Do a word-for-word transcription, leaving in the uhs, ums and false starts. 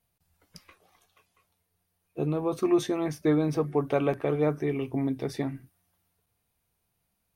Las nuevas soluciones deben soportar la carga de la argumentación.